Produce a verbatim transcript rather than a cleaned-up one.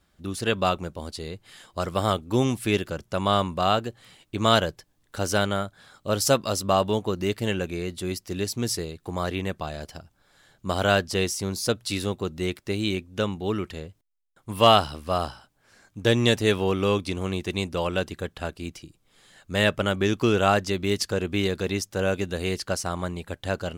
دوسرے باغ میں پہنچے اور وہاں گھوم پھر کر تمام باغ، عمارت، خزانہ اور سب اسبابوں کو دیکھنے لگے جو اس طلسم سے کماری نے پایا تھا۔ مہاراج جے سنگھ ان سب چیزوں کو دیکھتے ہی ایک دم بول اٹھے، واہ واہ، دھنیہ تھے وہ لوگ جنہوں نے اتنی دولت اکٹھا کی تھی۔ میں اپنا بالکل راجیہ بیچ کر بھی اگر اس طرح کے دہیج کا سامان اکٹھا کر